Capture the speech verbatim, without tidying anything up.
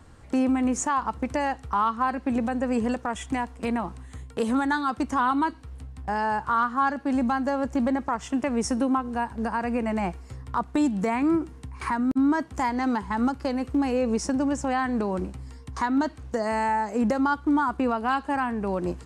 වීම නිසා අපිට ආහාර පිළිබඳව ඉහළ ප්‍රශ්නයක් එනවා. එහෙමනම් අපි තාමත් ආහාර පිළිබඳව තිබෙන ප්‍රශ්නට විසඳුමක් අරගෙන නැහැ. අපි දැන් හැම තැනම හැම කෙනෙක්ම ඒ විසඳුම සොයන්න ඕනේ. හැම ඉඩමක්ම අපි වගා කරන්න ඕනේ.